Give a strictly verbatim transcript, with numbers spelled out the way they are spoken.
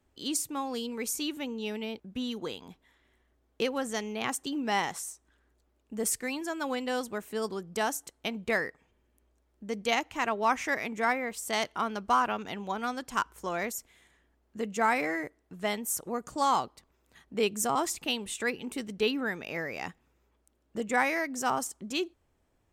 East Moline Receiving Unit B-Wing. It was a nasty mess. The screens on the windows were filled with dust and dirt. The deck had a washer and dryer set on the bottom and one on the top floors. The dryer vents were clogged. The exhaust came straight into the day room area. The dryer exhaust did